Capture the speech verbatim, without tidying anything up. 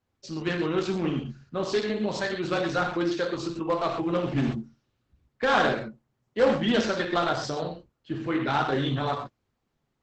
vergonhoso e ruim. Não sei quem consegue visualizar coisas que a torcida do Botafogo não viu. Cara, eu vi essa declaração que foi dada aí em relação